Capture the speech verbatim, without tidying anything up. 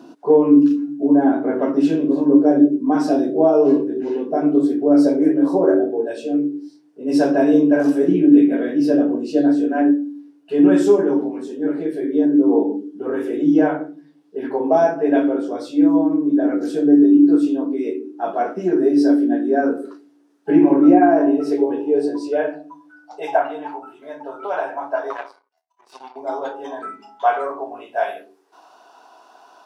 con una repartición y con un local más adecuado, donde por lo tanto se pueda servir mejor a la población en esa tarea intransferible que realiza la Policía Nacional, que no es solo, como el señor jefe bien lo, lo refería, el combate, la persuasión y la represión del delito, sino que a partir de esa finalidad primordial y de ese cometido esencial, es también el cumplimiento de todas las demás tareas que sin ninguna duda tienen valor comunitario.